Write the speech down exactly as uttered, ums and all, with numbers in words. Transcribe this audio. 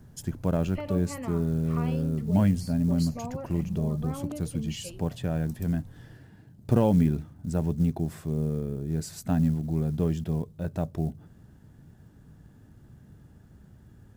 z tych porażek. To jest e, moim zdaniem, moim odczuciu klucz do, do sukcesu gdzieś w sporcie, a jak wiemy, promil zawodników e, jest w stanie w ogóle dojść do etapu